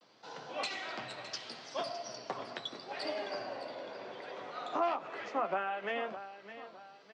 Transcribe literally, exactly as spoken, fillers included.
Oh, it's not bad, man.